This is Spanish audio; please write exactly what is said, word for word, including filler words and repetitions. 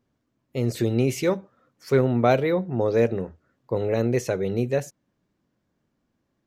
En su inicio, fue un barrio moderno, con grandes avenidas.